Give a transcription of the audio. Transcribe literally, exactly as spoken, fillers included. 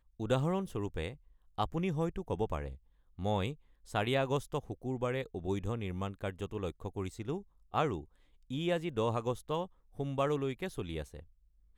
উদাহৰণস্বৰূপে, আপুনি হয়তো ক'ব পাৰে, "মই চাৰি আগষ্ট শুকুৰবাৰে অবৈধ নিৰ্মাণ কাৰ্যটো লক্ষ্য কৰিছিলো আৰু ই আজি দহ আগষ্ট সোমবাৰলৈকে চলি আছে।"